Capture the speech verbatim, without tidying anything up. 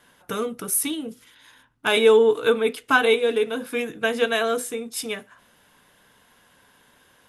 tanto assim. Aí eu, eu meio que parei, olhei na, na janela assim, tinha